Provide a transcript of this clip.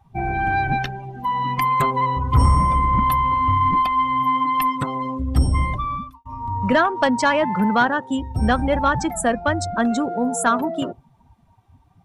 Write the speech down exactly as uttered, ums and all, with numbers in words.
ग्राम पंचायत घुनवारा की नवनिर्वाचित सरपंच अंजू ओम साहू की